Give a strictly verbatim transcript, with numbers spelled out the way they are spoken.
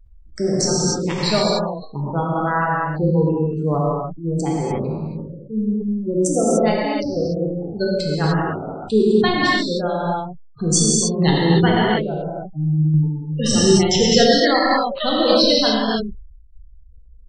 跟我相处感受，然后爸爸妈妈最后就是说因为家庭问题。嗯，我记得我在第一次我的成长就一半是觉得很幸福感觉，一半就觉得嗯这小女孩是真的很委屈很